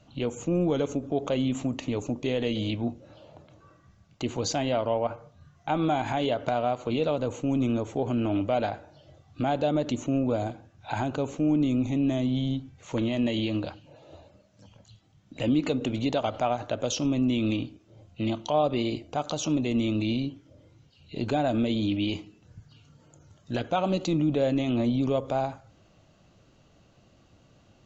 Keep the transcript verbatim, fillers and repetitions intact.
ya fu wala fu poka yi fu ya fu pere yibu ti fo san ya rawa amma ha ya para fo yela da fu ni nga fo non bala madama ti fu wa hanka fu ni hinna yi fo nyana yinga la mi kam to bigida ka para ta pasuma ningi ni qabe pakasum de ningi gara mayibi la parmetin luda ne nga yiropa